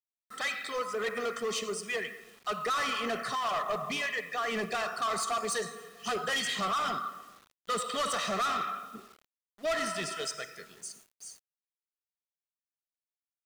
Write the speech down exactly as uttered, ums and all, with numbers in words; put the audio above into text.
tight clothes, the regular clothes she was wearing. A guy in a car, a bearded guy in a car stops and says, that is haram. Those clothes are haram. What is this, respected listeners?